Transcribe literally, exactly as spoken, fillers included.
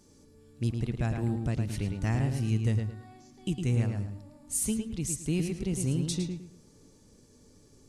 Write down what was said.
Me preparou para enfrentar a vida e dela sempre esteve presente